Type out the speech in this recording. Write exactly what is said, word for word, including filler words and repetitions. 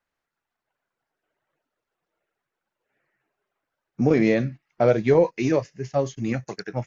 Muy bien. A ver, yo he ido bastante a Estados Unidos porque tengo